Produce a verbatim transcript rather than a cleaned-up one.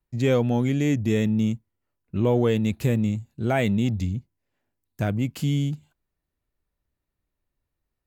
jẹ́ ọmọ orílẹ̀-èdè ẹni lọ́wọ́ ẹnikẹ́ni láì nídìí tàbí kí